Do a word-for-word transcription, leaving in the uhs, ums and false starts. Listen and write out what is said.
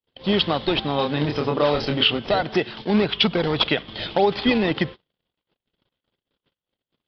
Тішна точно на одне місце забрали собі швейцарці, у них чотири очки. А от фіни, які